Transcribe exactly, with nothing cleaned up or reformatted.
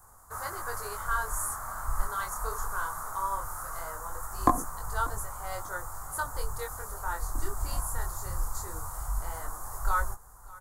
If anybody has a nice photograph of uh, one of these done as a hedge or something different about it, do please send it in to um, garden